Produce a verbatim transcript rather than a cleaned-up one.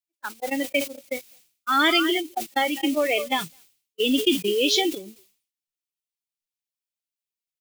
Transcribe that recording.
സംവരണത്തെ കുറിച്ച് ആരെങ്കിലും സംസാരിക്കുമ്പോഴെല്ലാം എനിക്ക് ദേഷ്യം തോന്നും.